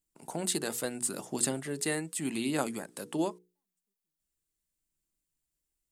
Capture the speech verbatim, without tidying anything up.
空气的分子互相之间距离要远得多。